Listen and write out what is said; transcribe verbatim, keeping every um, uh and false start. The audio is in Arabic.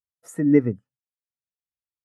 نفس الليفل.